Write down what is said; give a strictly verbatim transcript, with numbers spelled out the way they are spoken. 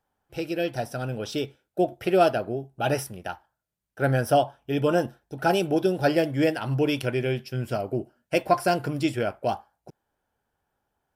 폐기를 달성하는 것이 꼭 필요하다고 말했습니다. 그러면서 일본은 북한이 모든 관련 유엔 안보리 결의를 준수하고 핵 확산 금지 조약과